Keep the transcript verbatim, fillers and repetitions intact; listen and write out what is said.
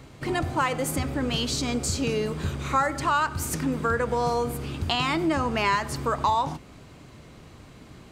You can apply this information to hardtops, convertibles, and nomads for all